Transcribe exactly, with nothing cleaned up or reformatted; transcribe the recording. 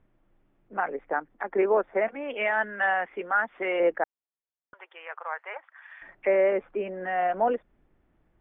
Μάλιστα. Ακριβώς, Έμι. Εάν ε, θυμάσαι και οι ακροατές, ε, στην ε, μόλις